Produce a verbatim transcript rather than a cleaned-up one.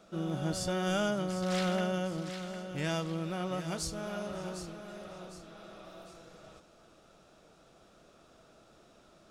الحسن يا ابن الحسن